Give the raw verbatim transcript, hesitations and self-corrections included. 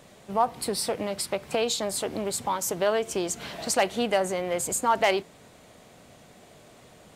live up to certain expectations, certain responsibilities, just like he does in this. It's not that he